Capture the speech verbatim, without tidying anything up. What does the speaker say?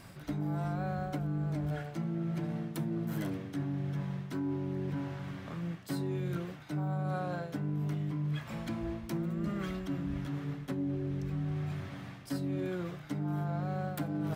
I'm too high. Mm-hmm. Too high.